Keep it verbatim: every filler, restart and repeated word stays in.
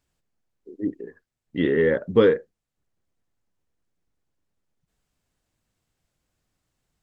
Yeah, but